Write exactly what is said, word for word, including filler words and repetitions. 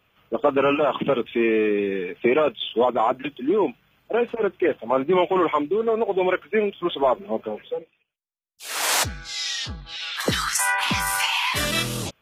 لا قدر الله خسرت في في رادس وعاد عدلت اليوم راهي صارت كارثه. ما ديما نقولوا الحمد لله ونقعدوا مركزين ونتفلوس بعضنا هكا.